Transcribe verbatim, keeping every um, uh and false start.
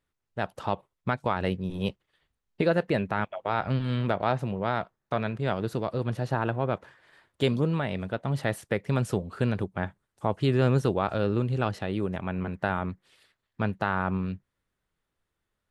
แบบท็อปมากกว่าอะไรอย่างนี้พี่ก็จะเปลี่ยนตามแบบว่าอืมแบบว่าสมมุติว่าตอนนั้นพี่แบบรู้สึกว่าเออมันช้าๆแล้วเพราะแบบเกมรุ่นใหม่มันก็ต้องใช้สเปคที่มันสูงขึ้นนะถูกไหมพอพี่เริ่มรู้สึกว่าเออรุ่นที่เราใช้อยู่เนี่ยมันมันตามมันตาม